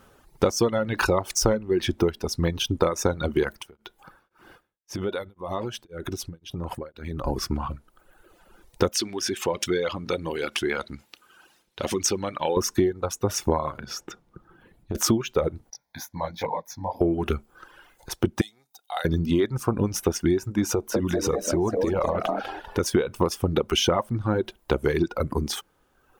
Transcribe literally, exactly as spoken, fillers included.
Das soll eine Kraft sein, welche durch das Menschendasein erwirkt wird. Sie wird eine wahre Stärke des Menschen noch weiterhin ausmachen. Dazu muss sie fortwährend erneuert werden. Davon soll man ausgehen, dass das wahr ist. Ihr Zustand ist mancherorts marode. Es bedingt einen jeden von uns das Wesen dieser Zivilisation derart, dass wir etwas von der Beschaffenheit der Welt an uns